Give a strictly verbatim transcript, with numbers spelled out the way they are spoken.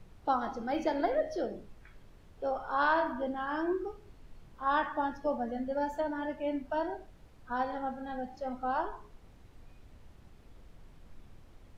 पाँच मई चल रही बच्चों। तो आज दिनांक आठ पाँच को भजन दिवस है हमारे केंद्र पर। आज हम अपने बच्चों का